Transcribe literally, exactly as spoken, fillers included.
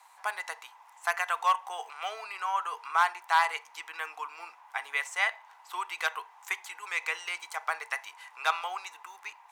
capanɗe tati sagata gorko mawninoɗo manditare jibinalngol mum anniversaire soodi gato fecci ɗum e galleji capanɗe tati ngam mawnide duuɓi